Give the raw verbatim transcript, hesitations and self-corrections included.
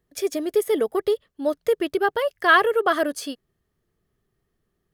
ଲାଗୁଛି ଯେମିତି ସେ ଲୋକଟି ମୋତେ ପିଟିବା ପାଇଁ କାରରୁ ବାହାରୁଛି ।